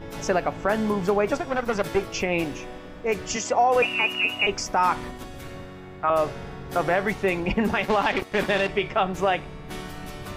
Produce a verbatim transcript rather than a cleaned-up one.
say like a friend moves away, just like whenever there's a big change, it just always takes stock of of everything in my life, and then it becomes like